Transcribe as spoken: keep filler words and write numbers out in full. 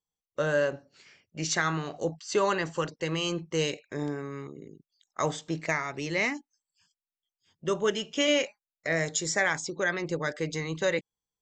eh, diciamo, opzione fortemente ehm, auspicabile. Dopodiché eh, ci sarà sicuramente qualche genitore